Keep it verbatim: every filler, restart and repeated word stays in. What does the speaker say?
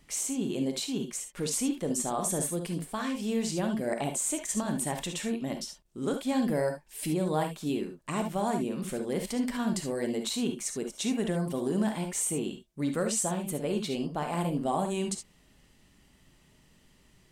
C in the cheeks perceive themselves as looking five years younger at six months after treatment. Look younger, feel like you. Add volume for lift and contour in the cheeks with Juvederm Voluma X C. Reverse signs of aging by adding volume to